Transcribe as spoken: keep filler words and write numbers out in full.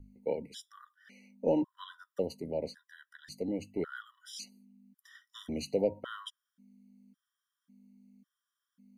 kohdistaan on valitettavasti varsin tyypillistä myös työelämässä. Ihmiset ovat